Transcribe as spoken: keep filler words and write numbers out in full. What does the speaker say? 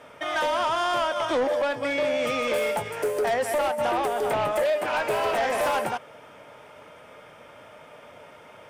ना तू बनी ऐसा ना ऐसा ना